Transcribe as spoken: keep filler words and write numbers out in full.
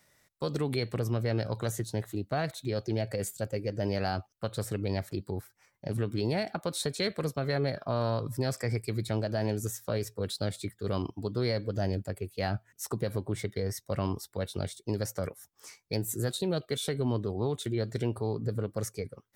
Po drugie, porozmawiamy o klasycznych flipach, czyli o tym, jaka jest strategia Daniela podczas robienia flipów w Lublinie. A po trzecie, porozmawiamy o wnioskach, jakie wyciąga Daniel ze swojej społeczności, którą buduje, bo Daniel, tak jak ja, skupia wokół siebie sporą społeczność inwestorów. Więc zacznijmy od pierwszego modułu, czyli od rynku deweloperskiego.